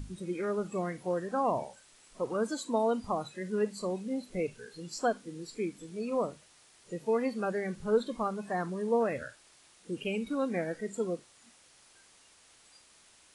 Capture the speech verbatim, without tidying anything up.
into the Earl of Dorincourt at all, but was a small impostor who had sold newspapers and slept in the streets of New York before his mother imposed upon the family lawyer, who came to America to look